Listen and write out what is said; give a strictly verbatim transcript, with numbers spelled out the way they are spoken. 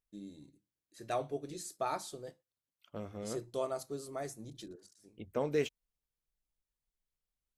E você dá um pouco de espaço, né? E você Aham. torna as coisas mais nítidas, assim. Então deixa